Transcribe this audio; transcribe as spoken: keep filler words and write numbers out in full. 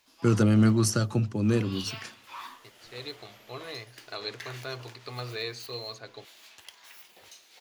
pero también me gusta componer música. ¿En serio compones? A ver, cuéntame un poquito más de eso, o sea,